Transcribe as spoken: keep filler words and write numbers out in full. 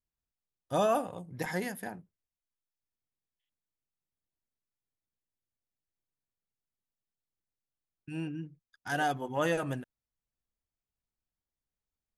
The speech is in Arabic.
اه اه آه، دي حقيقة فعلا. م- م. انا بابايا من